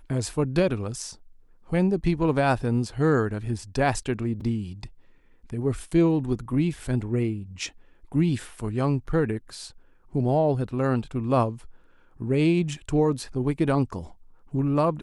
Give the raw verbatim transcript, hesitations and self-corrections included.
As for Daedalus, when the people of Athens heard of his dastardly deed, they were filled with grief and rage, grief for young Perdix, whom all had learned to love, rage towards the wicked uncle, who loved